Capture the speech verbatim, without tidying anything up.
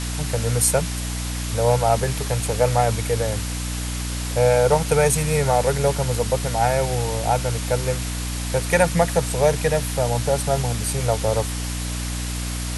كان يوم السبت، اللي هو ما قابلته كان شغال معايا قبل كده يعني. آه رحت بقى يا سيدي مع الراجل اللي هو كان مظبطني معاه، وقعدنا نتكلم. كانت كده في مكتب صغير كده في منطقة اسمها المهندسين، لو تعرفوا.